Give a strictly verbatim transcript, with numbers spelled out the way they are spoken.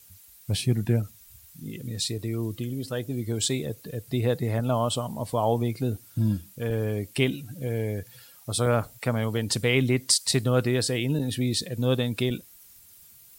Hvad siger du der? Jamen, jeg siger, det er jo delvist rigtigt. Vi kan jo se, at, at det her, det handler også om at få afviklet mm. øh, gæld. Øh, og så kan man jo vende tilbage lidt til noget af det, jeg sagde indledningsvis, at noget af den gæld